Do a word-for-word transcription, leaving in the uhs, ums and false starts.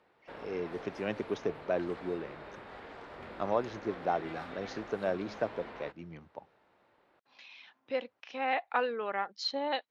ed effettivamente questo è bello violento. Ma voglio sentire Dalila, l'hai inserito nella lista perché? Dimmi un po'. Perché allora c'è